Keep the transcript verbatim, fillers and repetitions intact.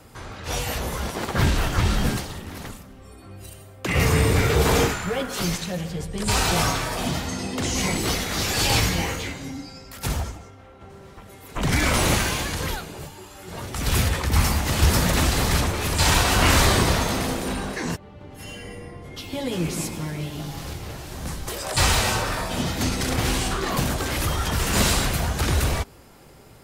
Red team's turret has been destroyed. Killing spree.